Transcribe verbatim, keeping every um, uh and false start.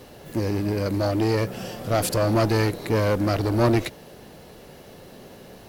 مانع رفت آمد مردمانی